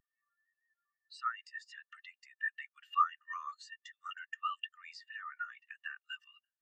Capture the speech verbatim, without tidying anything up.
Scientists had predicted that they would find rocks at two hundred twelve degrees Fahrenheit at that level